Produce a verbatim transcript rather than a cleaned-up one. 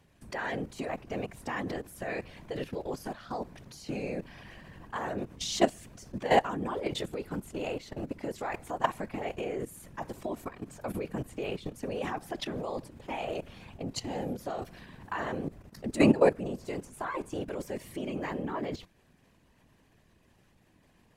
done to academic standards so that it will also help to um, shift the, our knowledge of reconciliation, because right, South Africa is at the forefront of reconciliation, so we have such a role to play in terms of um, doing the work we need to do in society, but also feeding that knowledge